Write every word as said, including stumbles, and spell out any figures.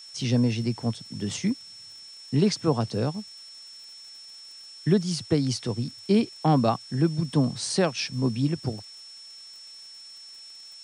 si jamais j'ai des comptes dessus, l'explorateur, le display history et en bas, le bouton Search mobile pour